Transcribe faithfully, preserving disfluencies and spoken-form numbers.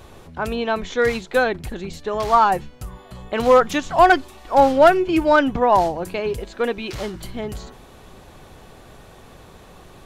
I mean, I'm sure he's good, because he's still alive. And we're just on a on one v one brawl, okay? It's going to be intense.